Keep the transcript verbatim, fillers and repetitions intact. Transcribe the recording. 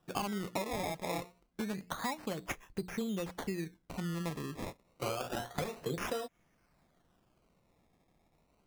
any oil or even conflict between those two communities? Uh, I don't think so.